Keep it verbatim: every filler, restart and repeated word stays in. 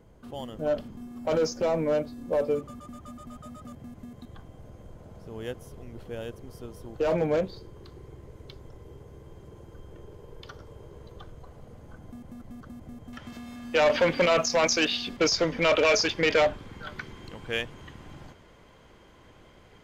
Vorne. Ja, alles klar, Moment, warte. So, jetzt ungefähr, jetzt müsste es so... Ja, Moment. Ja, fünfhundertzwanzig bis fünfhundertdreißig Meter. Okay.